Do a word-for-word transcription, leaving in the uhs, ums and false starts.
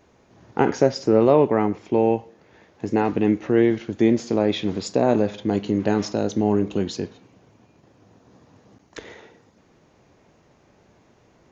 Access to the lower ground floor has now been improved with the installation of a stair lift, making downstairs more inclusive.